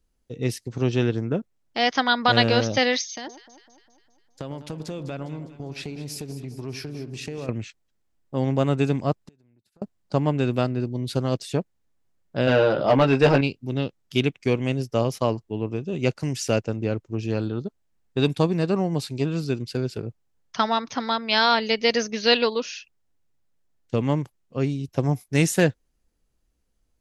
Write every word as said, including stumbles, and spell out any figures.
eski projelerinde. E, tamam, bana Ee, gösterirsin. tamam, tabii tabii, ben onun o şeyini istedim, bir broşür gibi bir şey varmış. Onu bana dedim at dedim lütfen. Tamam dedi, ben dedi bunu sana atacağım. Ee, ama dedi hani bunu gelip görmeniz daha sağlıklı olur dedi. Yakınmış zaten diğer proje yerleri de. Dedim tabii neden olmasın, geliriz dedim seve seve. Tamam tamam ya, hallederiz, güzel olur. Tamam. Ay tamam. Neyse.